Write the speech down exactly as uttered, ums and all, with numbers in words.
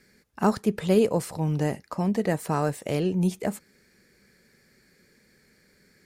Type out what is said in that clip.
Auch die Play-off-Runde konnte der VfL nicht erfolgreich